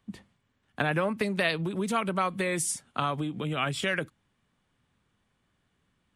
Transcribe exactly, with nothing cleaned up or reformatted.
And I don't think that we, we talked about this. Uh, we, you know, I shared a